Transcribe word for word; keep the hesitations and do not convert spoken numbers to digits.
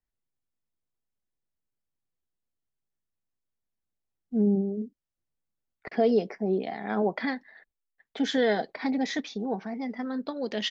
嗯，可以可以。然后我看就是看这个视频，我发现他们动物的